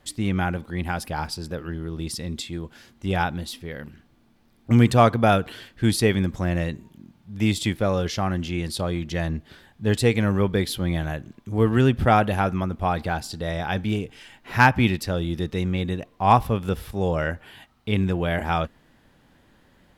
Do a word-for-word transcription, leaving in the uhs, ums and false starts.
the amount of greenhouse gases that we release into the atmosphere. When we talk about who's saving the planet, these two fellows, Sean and G and Sayu Jen, they're taking a real big swing at it. We're really proud to have them on the podcast today. I'd be happy to tell you that they made it off of the floor in the warehouse.